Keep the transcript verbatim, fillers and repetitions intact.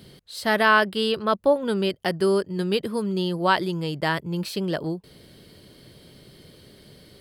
ꯁꯥꯔꯥꯒꯤ ꯃꯄꯣꯛ ꯅꯨꯃꯤꯠ ꯑꯗꯨ ꯅꯨꯃꯤꯠ ꯍꯨꯝꯅꯤ ꯋꯥꯠꯂꯤꯉꯩꯗ ꯅꯤꯡꯁꯤꯡꯂꯛꯎ꯫